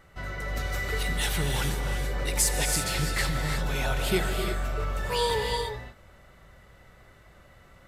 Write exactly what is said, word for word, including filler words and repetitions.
You never would have expected you to come all the way out here. Rain.